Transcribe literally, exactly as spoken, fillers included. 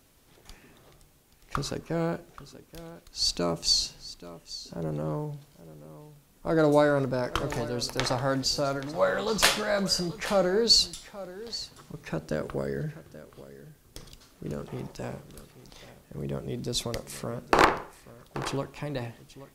Cause I got, cause I got stuffs, stuffs. I don't know, I don't know. I got a wire on the back. Okay, there's there's a hard soldered wire. Let's grab some cutters. Cutters. We'll cut that wire. Cut that wire. We don't need that. And we don't need this one up front, which look kind of